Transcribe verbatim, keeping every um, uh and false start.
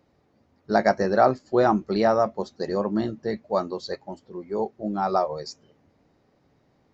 La catedral fue ampliada posteriormente cuando se construyó un ala oeste.